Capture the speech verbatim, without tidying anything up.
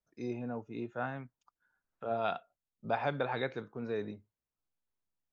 ايه هنا وفي ايه، فاهم؟ فبحب الحاجات اللي بتكون زي دي.